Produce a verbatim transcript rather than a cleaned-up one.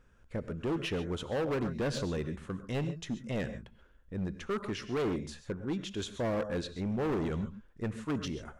Cappadocia was already desolated from end to end, and the Turkish raids had reached as far as Amorium in Phrygia.